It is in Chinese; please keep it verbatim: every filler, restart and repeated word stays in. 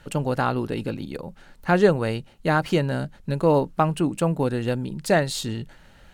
中国大陆的一个理由。他认为鸦片呢能够帮助中国的人民暂时